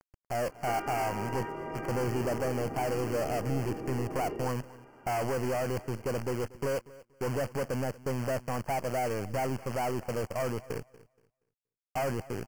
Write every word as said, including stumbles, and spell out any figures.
Uh, uh, um, which, for those of you that don't know, Tidal is a, a music streaming platform uh, where the artists get a bigger split. Well, guess what the next thing best on top of that is? Value for value for those artists. Artists.